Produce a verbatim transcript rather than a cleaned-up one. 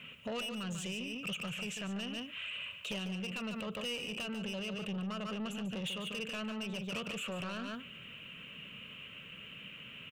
όλοι μαζί προσπαθήσαμε και ανεβήκαμε τότε, ήταν δηλαδή από την ομάδα που ήμασταν περισσότεροι, κάναμε για πρώτη φορά